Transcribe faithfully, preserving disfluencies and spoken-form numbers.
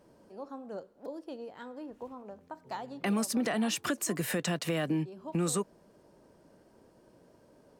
Er musste mit einer Spritze gefüttert werden. Nur so